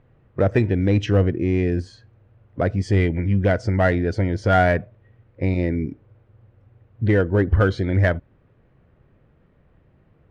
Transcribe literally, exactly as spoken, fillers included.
But I think the nature of it is, like you said, when you got somebody that's on your side and they're a great person and have